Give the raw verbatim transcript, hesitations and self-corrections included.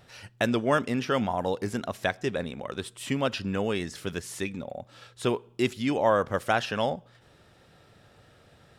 And the warm intro model isn't effective anymore. There's too much noise for the signal. So if you are a professional